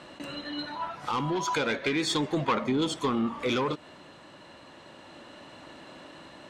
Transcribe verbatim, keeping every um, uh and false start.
Ambos caracteres son compartidos con el orden